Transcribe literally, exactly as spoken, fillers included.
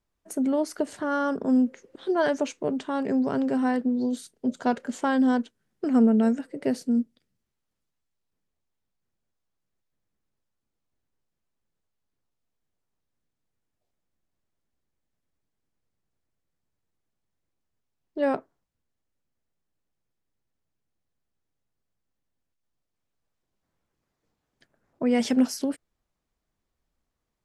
sind losgefahren und haben dann einfach spontan irgendwo angehalten, wo es uns gerade gefallen hat und haben dann da einfach gegessen. Ja, oh ja, ich habe noch so